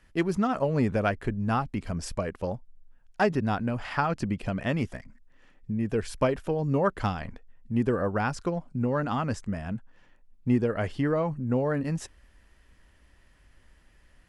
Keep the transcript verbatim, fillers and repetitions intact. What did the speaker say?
It was not only that I could not become spiteful, I did not know how to become anything, neither spiteful nor kind, neither a rascal nor an honest man, neither a hero nor an innocent.